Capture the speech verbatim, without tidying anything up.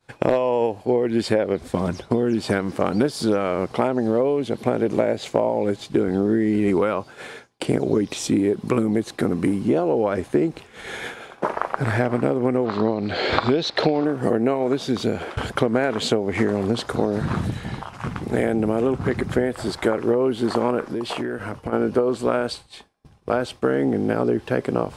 Oh, we're just having fun. We're just having fun. This is a climbing rose I planted last fall. It's doing really well. Can't wait to see it bloom. It's going to be yellow, I think. And I have another one over on this corner, or no, this is a clematis over here on this corner. And my little picket fence has got roses on it this year. I planted those last last spring, and now they've taken off.